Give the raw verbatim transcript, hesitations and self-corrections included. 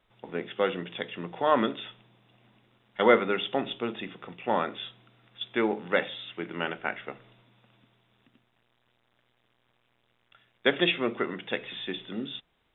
of the explosion protection requirements. However, the responsibility for compliance still rests with the manufacturer. Definition of equipment protective systems